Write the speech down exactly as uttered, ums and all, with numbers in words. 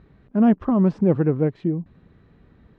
and I promise never to vex you.